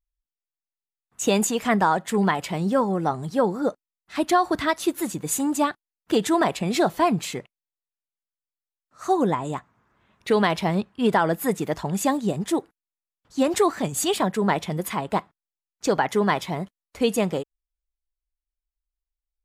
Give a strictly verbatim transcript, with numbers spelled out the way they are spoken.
前妻看到朱买臣又冷又饿，还招呼他去自己的新家，给朱买臣热饭吃。后来呀，朱买臣遇到了自己的同乡严柱，严柱很欣赏朱买臣的才干，就把朱买臣推荐给